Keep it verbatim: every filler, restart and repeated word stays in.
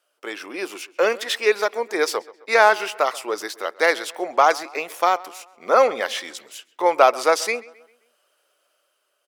prejuízos antes que eles aconteçam e a ajustar suas estratégias com base em fatos, não em achismos. Com dados assim,